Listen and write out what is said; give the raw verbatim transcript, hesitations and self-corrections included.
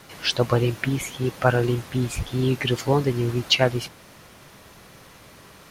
чтобы Олимпийские и Паралимпийские игры в Лондоне увенчались